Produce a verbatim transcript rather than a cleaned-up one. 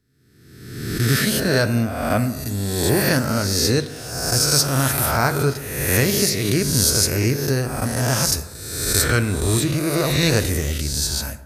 werden insofern analysiert, als dass danach gefragt wird, welches Ergebnis das Erlebte am Ende hatte. Es können positive wie auch negative Ergebnisse sein.